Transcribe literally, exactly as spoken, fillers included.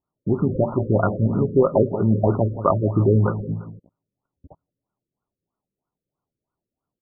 wissenschaftliche Erkenntnisse auch in Alltagssprache zu benutzen.